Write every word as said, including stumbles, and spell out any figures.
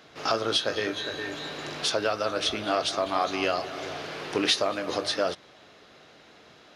हज़रत साहेब सजादा नशीन आस्ताना आलिया पुलिस्तान बहुत से